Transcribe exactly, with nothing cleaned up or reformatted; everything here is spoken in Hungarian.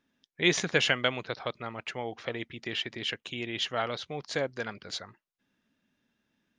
Részletesen bemutathatnám a csomagok felépítését és a kérés-válasz módszert, de nem teszem.